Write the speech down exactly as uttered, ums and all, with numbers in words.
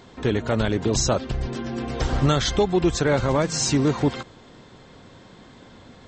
тэлеканале Белсат. На што будуць рэагаваць сілы хуткай